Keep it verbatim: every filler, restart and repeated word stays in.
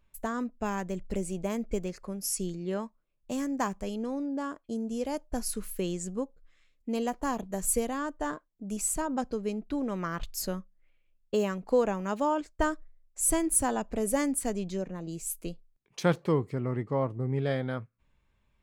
stampa del Presidente del Consiglio è andata in onda in diretta su Facebook nella tarda serata di sabato ventuno marzo e ancora una volta senza la presenza di giornalisti. Certo che lo ricordo, Milena.